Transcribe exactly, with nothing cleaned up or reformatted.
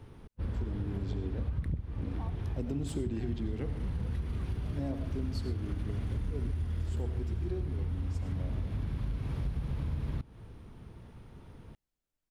İngilizceyle. Adını söyleyebiliyorum. Ne yaptığımı söyleyebiliyorum. Öyle sohbete giremiyorum insanlarla.